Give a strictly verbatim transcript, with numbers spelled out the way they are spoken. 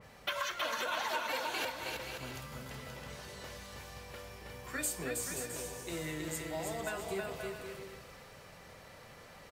Christmas is all about giving.